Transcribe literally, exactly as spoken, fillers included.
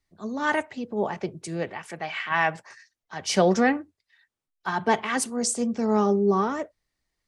A lot of people, I think, do it after they have uh, children. Uh, but as we're seeing, there are a lot